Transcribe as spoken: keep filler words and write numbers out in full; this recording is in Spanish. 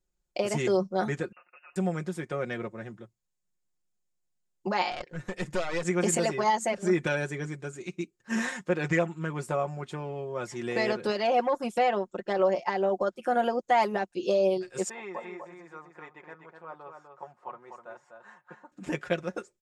Eras Sí, tú, ¿no? literal, en este momento estoy todo de negro, por ejemplo. Bueno, Todavía sigo ¿qué se siendo le así. puede hacer, no? Sí, todavía sigo siendo así. Pero digamos, me gustaba mucho así Pero tú leer. eres emo fifero, porque a los, a los góticos no les gusta el, lapi- el, Sí, el- sí, sí, son critican mucho a los conformistas. ¿Te acuerdas?